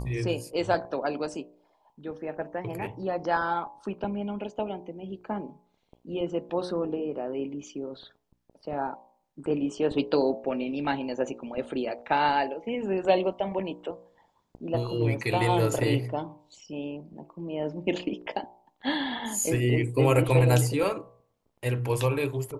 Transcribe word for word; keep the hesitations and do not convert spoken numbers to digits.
Sí, Sí, es, exacto, algo así. Yo fui a ok. Cartagena y allá fui también a un restaurante mexicano y ese pozole era delicioso. O sea, delicioso y todo ponen imágenes así como de Frida Kahlo. Sí, eso es algo tan bonito. Y la comida Uy, es qué lindo, tan sí. rica. Sí, la comida es muy rica. Es, Sí, es, es como diferente. recomendación, el pozole justo